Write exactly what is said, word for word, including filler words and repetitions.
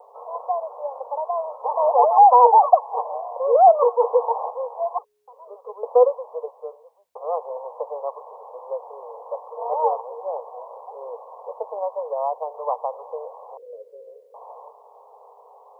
Los comentarios del director, no, en esta escena porque yo quería que las cosas quedaran muy bien. Eh, esta escena se iba basando, basándose en